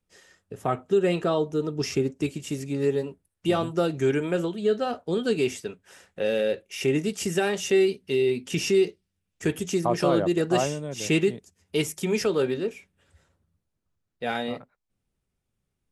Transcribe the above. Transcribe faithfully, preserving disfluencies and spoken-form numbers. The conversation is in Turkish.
farklı renk aldığını, bu şeritteki çizgilerin bir anda görünmez oldu ya da onu da geçtim. Ee, şeridi çizen şey e, kişi kötü çizmiş Hata olabilir yaptı. ya da Aynen öyle. şerit eskimiş olabilir. Yani